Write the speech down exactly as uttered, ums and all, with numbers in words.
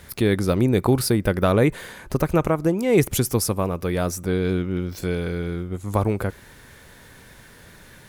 egzaminy, kursy i tak dalej, to tak naprawdę nie jest przystosowana do jazdy w, w warunkach